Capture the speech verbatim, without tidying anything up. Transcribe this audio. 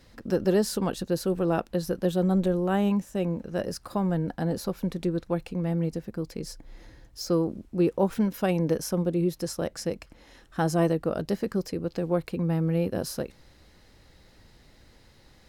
that there is so much of this overlap is that there's an underlying thing that is common, and it's often to do with working memory difficulties. So we often find that somebody who's dyslexic has either got a difficulty with their working memory, that's like